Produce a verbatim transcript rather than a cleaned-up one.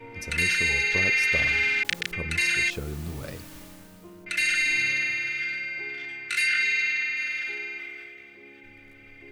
until they saw a bright star that promised to show them the way.